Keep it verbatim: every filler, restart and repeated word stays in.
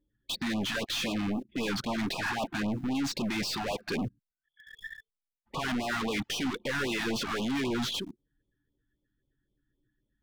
the injection is going to happen needs to be selected. Primarily, two areas are used.